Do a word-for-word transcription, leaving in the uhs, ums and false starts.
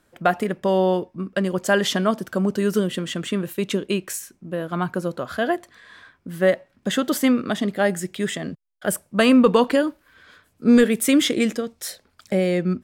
באתי לפה, אני רוצה לשנות את כמות היוזרים שמשמשים בפיצ'ר X ברמה כזאת או אחרת, ופשוט עושים מה שנקרא execution. אז באים בבוקר, מריצים שאילתות,